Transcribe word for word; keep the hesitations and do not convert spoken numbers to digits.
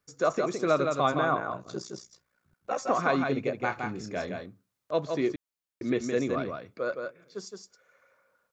I think we still had a timeout. Just, just that's not how you're going to get back in this game. Obviously, it missed anyway, but just, just